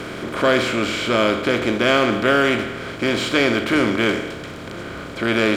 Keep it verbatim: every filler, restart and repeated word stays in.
Christ was uh, taken down and buried. He didn't stay in the tomb, did he? Three days